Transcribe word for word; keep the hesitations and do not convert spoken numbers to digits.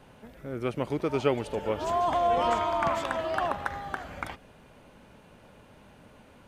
Het was maar goed dat de zomerstop was.